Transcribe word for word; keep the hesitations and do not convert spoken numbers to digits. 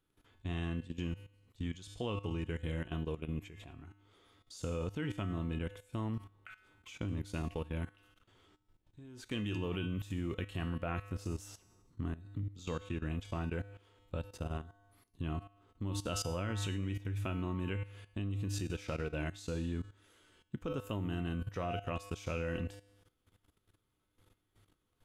and you do, you just pull out the leader here and load it into your camera. So thirty-five millimeter film, I'll show an example here, is going to be loaded into a camera back. This is my Zorky rangefinder, but uh, you know, most S L Rs are going to be thirty-five millimeter, and you can see the shutter there. So you you put the film in and draw it across the shutter, and